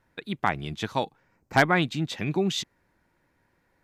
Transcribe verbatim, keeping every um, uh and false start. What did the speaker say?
一百年之后，台湾已经成功实